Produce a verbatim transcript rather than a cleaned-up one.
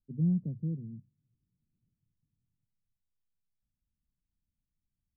que tengan que hacer.